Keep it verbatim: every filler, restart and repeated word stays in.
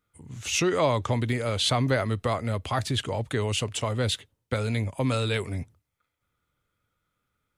forsøger at kombinere samvær med børnene og praktiske opgaver som tøjvask, badning og madlavning.